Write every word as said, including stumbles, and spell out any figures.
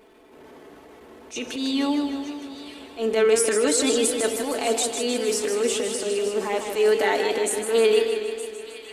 G P U, and the resolution is the full H D resolution, so you will have feel that it is really